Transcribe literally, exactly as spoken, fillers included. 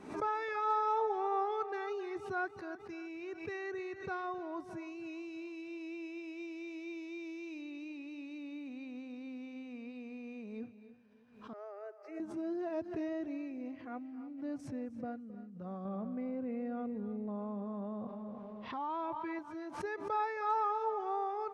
बयां हो नहीं सकती तेरी तौसीफ, हाजिज है तेरी हम्द से बंदा मेरे अल्लाह। हाफिज से बयां